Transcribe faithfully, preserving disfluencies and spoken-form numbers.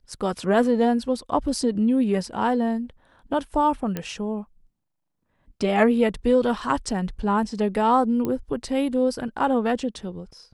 Scott's residence was opposite New Year's Island, not far from the shore. There he had built a hut and planted a garden with potatoes and other vegetables.